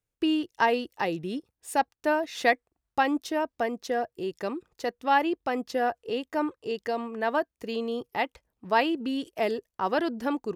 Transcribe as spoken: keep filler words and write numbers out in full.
यू.पी.आई.ऐडी सप्त षट् पञ्च पञ्च एकं चत्वारि पञ्च एकं एकं नव त्रीणि अट् वै बि एल् अवरुद्धं कुरु।